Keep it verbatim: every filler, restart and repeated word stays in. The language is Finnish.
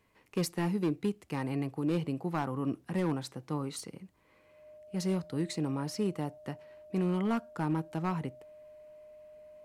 Kestää hyvin pitkään ennen kuin ehdin kuvaruudun reunasta toiseen. Ja se johtuu yksinomaan siitä, että minun on lakkaamatta vahdit